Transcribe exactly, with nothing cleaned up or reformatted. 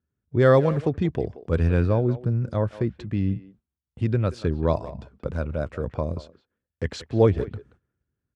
We are a wonderful people, but it has always been our fate to be, he did not say robbed, but had it after a pause, exploited.